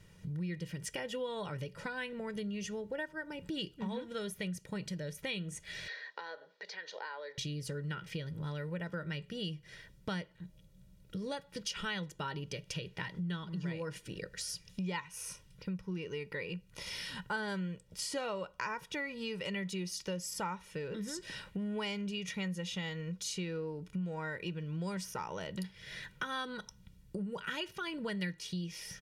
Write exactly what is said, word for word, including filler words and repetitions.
weird different schedule? Are they crying more than usual? Whatever it might be. Mm-hmm. All of those things point to those things, um, potential allergies or not feeling well or whatever it might be. But let the child's body dictate that, not right. your fears. Yes. Completely agree. Um, so after you've introduced those soft foods, mm-hmm. when do you transition to more, even more solid? Um, I find when their teeth